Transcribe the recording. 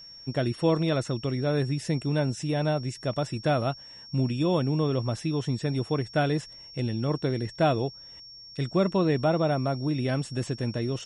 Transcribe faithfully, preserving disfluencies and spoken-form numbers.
En California, las autoridades dicen que una anciana discapacitada murió en uno de los masivos incendios forestales en el norte del estado. El cuerpo de Barbara McWilliams, de setenta y dos